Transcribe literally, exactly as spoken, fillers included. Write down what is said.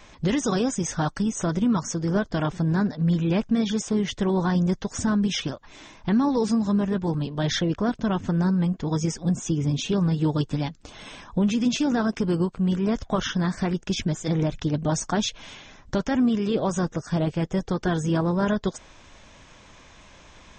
Дөрес, Гаяз Исхакый Садри Максудилар тарафыннан Милләт мәҗлесе оештырылуга инде туксан биш ел. Әмма ул озын гомерле булмый. Большевиклар тарафыннан мең тугыз йөз ун сигезенче елны юк ителә. ун җиденче елдагы кебек үк милләт каршына хәлиткеч мәсьәләләр килеп баскач, Татар милли азатлык хәрәкәте, татар зыялылары